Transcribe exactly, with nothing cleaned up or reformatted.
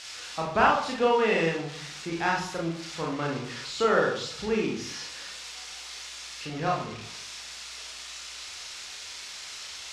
About to go in, he asked them for money. Sirs, please, can you help me?